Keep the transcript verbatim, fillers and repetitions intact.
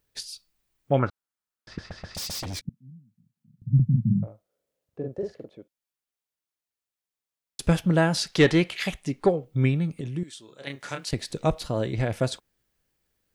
hvor man den deskriptive spørgsmål er, så giver det ikke rigtig god mening i lyset af den kontekst, det optræder i her i første